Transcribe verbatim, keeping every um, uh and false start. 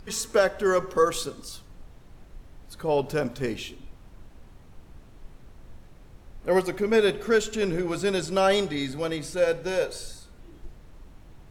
respecter of persons. It's called temptation. There was a committed Christian who was in his nineties when he said this: